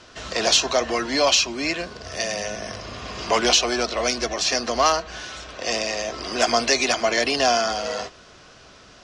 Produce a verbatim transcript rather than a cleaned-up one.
El azúcar volvió a subir, eh, volvió a subir otro veinte por ciento más. Eh, las mantecas y las margarinas